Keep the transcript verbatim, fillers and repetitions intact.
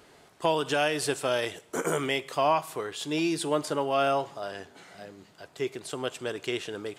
Apologize if I may cough or sneeze once in a while. I, I'm, I've taken so much medication to make